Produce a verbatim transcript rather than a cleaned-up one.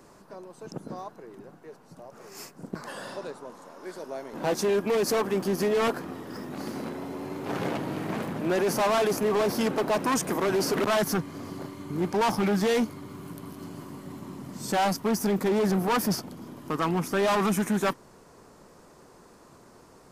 Kā no sešpadsmitā aprīļa, piecpadsmitā aprīļa. Paldies, Vladislavs. Visādi laimīgi. Очередной тепленький денек. Нарисовались неплохие покатушки. Вроде собирается неплохо людей. Сейчас быстренько едем в офис, потому что я уже чуть-чуть...